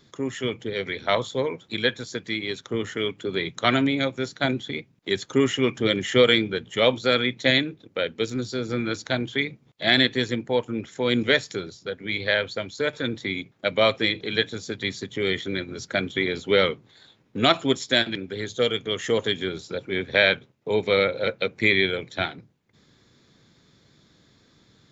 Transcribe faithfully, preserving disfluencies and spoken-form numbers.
crucial to every household. Electricity is crucial to the economy of this country. It's crucial to ensuring that jobs are retained by businesses in this country. And it is important for investors that we have some certainty about the electricity situation in this country as well, notwithstanding the historical shortages that we've had over a, a period of time.